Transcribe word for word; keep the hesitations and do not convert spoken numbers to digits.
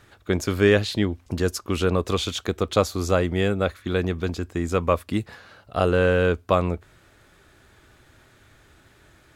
w końcu wyjaśnił dziecku, że no troszeczkę to czasu zajmie, na chwilę nie będzie tej zabawki, ale pan